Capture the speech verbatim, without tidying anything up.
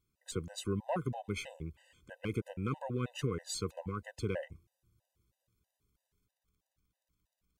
of this remarkable machine that make it the number one choice of the market today.